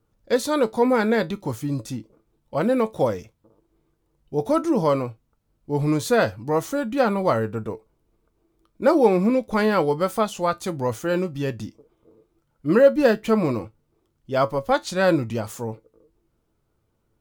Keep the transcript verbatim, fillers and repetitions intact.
Esiane kɔm a na de Kofi nti, ɔne no kɔe. Wokoduru hɔ no, wohunu sɛ brɔfrɛ dua no ware dodo. Na wonhunu kwan a wɔbɛfa so ate brɔfrɛ no bi adi. Mmere bi a atwa mu no, Yaw papa kyerɛɛ no duaforo.